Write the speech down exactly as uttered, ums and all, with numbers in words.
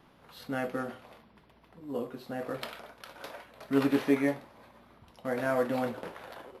Sniper, Locust Sniper. Really good figure. Right now we're doing